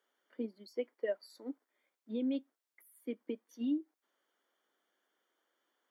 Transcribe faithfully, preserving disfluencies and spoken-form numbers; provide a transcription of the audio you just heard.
entreprises du secteur sont Yemeksepetti,